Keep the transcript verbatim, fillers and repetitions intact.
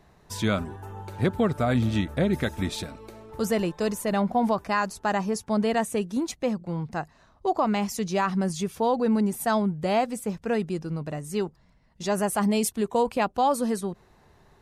Este ano, reportagem de Érica Christian. Os eleitores serão convocados para responder a seguinte pergunta: o comércio de armas de fogo e munição deve ser proibido no Brasil? José Sarney explicou que após o resultado